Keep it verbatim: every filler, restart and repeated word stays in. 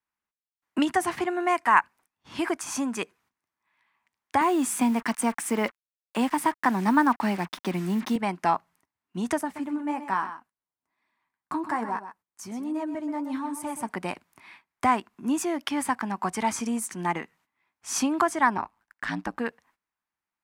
ミート・ザ・フィルムメーカー樋口真嗣。第一線で活躍する映画作家の生の声が聞ける人気イベント、ミート・ザ・フィルムメーカー。今回はじゅうにねんぶりの日本制作でだいにじゅうきゅうさくのゴジラシリーズとなるシン・ゴジラの監督